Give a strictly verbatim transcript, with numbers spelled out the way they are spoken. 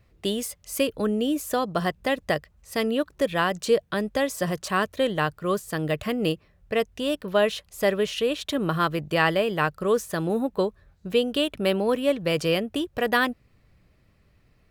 तीस से उन्नीस सौ बहत्तर तक संयुक्त राज्य अंतर सहछात्र लाक्रोस संगठन ने प्रत्येक वर्ष सर्वश्रेष्ठ महाविद्यालय लाक्रोस समूह को विंगेट मेमोरियल वैजयंती प्रदान